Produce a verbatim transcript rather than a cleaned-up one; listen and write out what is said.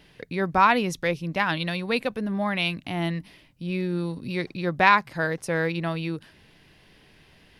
your body is breaking down. You know, you wake up in the morning and you your your back hurts, or you know you